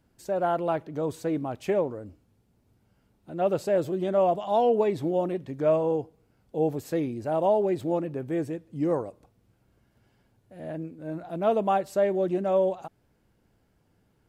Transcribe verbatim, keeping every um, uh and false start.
said, I'd like to go see my children. Another says, well, you know, I've always wanted to go overseas. I've always wanted to visit Europe. And, and another might say, well, you know,